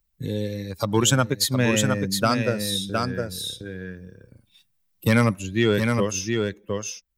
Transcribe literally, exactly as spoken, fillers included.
Ε, θα μπορούσε ε, να παίξει με Ντάντας ε, ε, και έναν από τους δύο εκτός.